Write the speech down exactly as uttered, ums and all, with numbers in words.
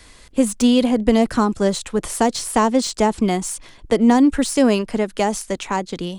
His deed had been accomplished with such savage deftness that none pursuing could have guessed the tragedy.